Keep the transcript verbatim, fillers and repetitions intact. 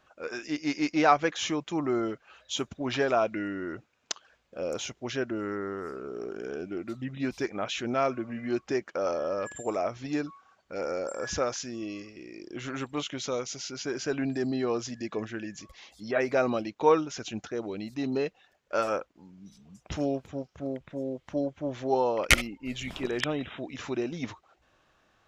Euh, Et, et- et avec surtout le, ce projet-là de, euh, ce projet de, de, de bibliothèque nationale, de bibliothèque euh, pour la ville, euh, ça c'est, je, je pense que ça c'est c'est- c'est l'une des meilleures idées, comme je l'ai dit. Il y a également l'école, c'est une très bonne idée, mais euh, pour, pour, pour, pour, pour pouvoir é- éduquer les gens, il faut, il faut des livres.